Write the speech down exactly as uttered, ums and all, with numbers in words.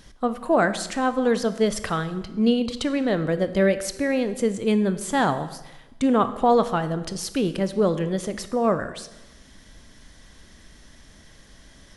Of course, travelers of this kind need to remember that their experiences in themselves do not qualify them to speak as wilderness explorers.